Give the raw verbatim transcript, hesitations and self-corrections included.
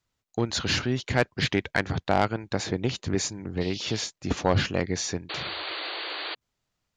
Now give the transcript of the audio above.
Unsere Schwierigkeit besteht einfach darin, dass wir nicht wissen, welches die Vorschläge sind.